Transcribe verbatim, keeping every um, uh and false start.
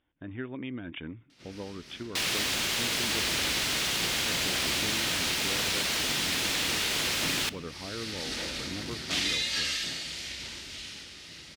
And here let me mention, although the two are quite distinctly different, whether high or low, are never found elsewhere.